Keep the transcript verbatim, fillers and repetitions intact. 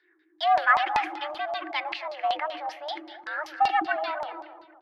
ఈ wireless internet connection వేగం చూసి ఆశ్చర్యపోయాను.